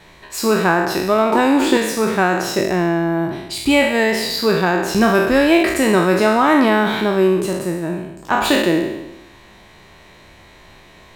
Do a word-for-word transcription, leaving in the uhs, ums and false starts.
Słychać wolontariuszy, słychać e, śpiewy, słychać nowe projekty, nowe działania, nowe inicjatywy. A przy tym